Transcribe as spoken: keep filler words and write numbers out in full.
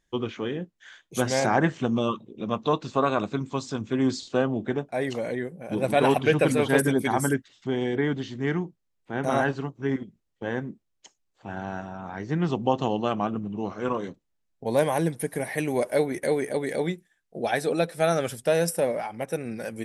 سودا شويه. بس اشمعنى؟ عارف لما لما بتقعد تتفرج على فيلم فاست اند فيريوس فاهم وكده، ايوه ايوه، انا فعلا وتقعد حبيتها تشوف بسبب المشاهد فاست اللي اند فيريوس. اتعملت في ريو دي جانيرو، فاهم انا اه عايز اروح ريو، فاهم. فعايزين نظبطها والله يا معلم، نروح، ايه رايك؟ والله يا معلم، فكره حلوه قوي قوي قوي قوي. وعايز اقول لك فعلا انا شفتها يا اسطى عامه،